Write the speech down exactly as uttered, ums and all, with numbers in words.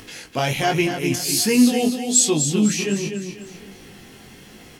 by having a single solution